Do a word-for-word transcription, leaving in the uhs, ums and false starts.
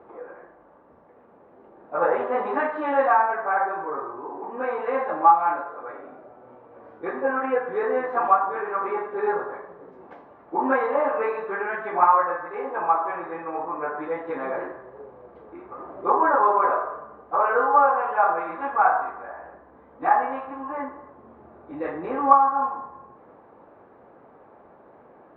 அப்ப இந்த நிகழ்ச்சிகளை நாங்கள் பார்க்கும் பொழுது உண்மையிலே இந்த மாகாண சபை எங்களுடைய பிரதேச மக்களினுடைய தேர்வுகள் உண்மையிலே இன்றைக்கு கிளிநொச்சி மாவட்டத்திலே இந்த மக்கள் எதிர்நோக்கின்ற பிரச்சனைகள் எவ்வளவு எவ்வளவு அவர்கள் எவ்வாறு எல்லாம் எதிர்பார்த்திருக்கிறார். நான் நினைக்கின்றேன் இந்த நிர்வாகம்